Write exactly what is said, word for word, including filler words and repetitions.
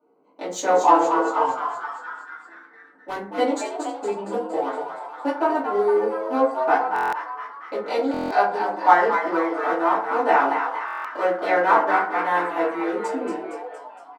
and show audible off. When finishing completing the form, click on the blue Post button. If any of the required fields are not filled out, or if they are not recognized as new to meet,